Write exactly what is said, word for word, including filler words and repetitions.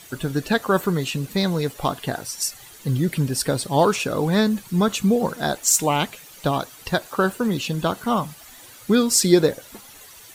of the Tech Reformation family of podcasts, and you can discuss our show and much more at slack dot tech reformation dot com. We'll see you there.